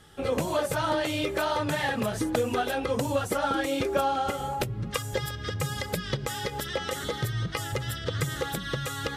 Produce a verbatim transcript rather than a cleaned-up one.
हुआ साईं का, मैं मस्त मलंग हुआ साईं का।